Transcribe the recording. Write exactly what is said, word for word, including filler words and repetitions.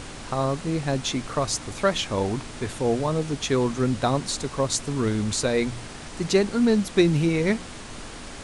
Hardly had she crossed the threshold before one of the children danced across the room saying, "The gentleman's been here."